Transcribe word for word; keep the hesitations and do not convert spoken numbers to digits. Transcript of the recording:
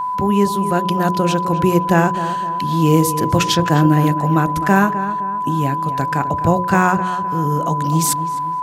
z uwagi na to, że kobieta jest postrzegana jako matka, jako taka opoka, ognisko.